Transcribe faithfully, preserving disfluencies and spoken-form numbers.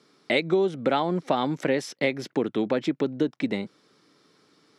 Eggoz brown farm fresh eggs परतुवपाची पद्दत किदें?